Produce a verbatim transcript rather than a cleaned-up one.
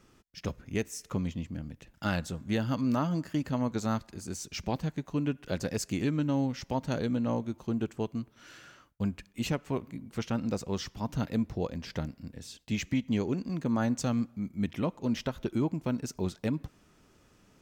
Stopp, jetzt komme ich nicht mehr mit. Also, wir haben nach dem Krieg, haben wir gesagt, es ist Sparta gegründet, also S G Ilmenau, Sparta Ilmenau gegründet worden. Und ich habe verstanden, dass aus Sparta Empor entstanden ist. Die spielten hier unten gemeinsam mit Lok und ich dachte, irgendwann ist aus Empor